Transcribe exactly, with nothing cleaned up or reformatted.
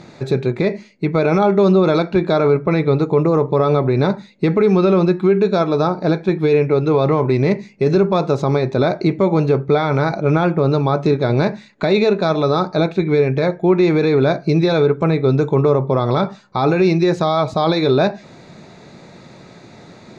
வச்சிட்ருக்கு. இப்போ ரெனால்டோ வந்து ஒரு எலக்ட்ரிக் காரை விற்பனைக்கு வந்து கொண்டு வர போகிறாங்க அப்படின்னா எப்படி முதல்ல வந்து குவிட் காரில் தான் எலக்ட்ரிக் வேரியண்ட் வந்து வரும் அப்படின்னு எதிர்பார்த்த சமயத்தில் இப்போ கொஞ்சம் பிளானை ரெனால்டோ வந்து மாற்றிருக்காங்க. கைகர் காரில் தான் எலக்ட்ரிக் வேரியண்ட்டை கூடிய விரைவில் இந்தியாவில் விற்பனைக்கு வந்து கொண்டு வர போகிறாங்களாம். ஆல்ரெடி இந்திய சா சாலைகளில்